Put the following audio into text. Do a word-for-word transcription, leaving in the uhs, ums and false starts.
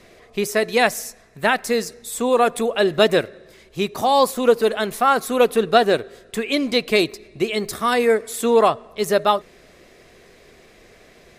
He said, yes, that is Surah Al-Badr. He calls Surah Al-Anfal Surah Al-Badr to indicate the entire surah is about